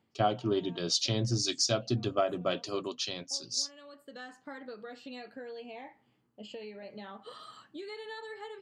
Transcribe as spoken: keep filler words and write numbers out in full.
calculated as chances accepted divided by total chances. Oh, you want to know what's the best part about brushing out curly hair? I'll show you right now. You get another head of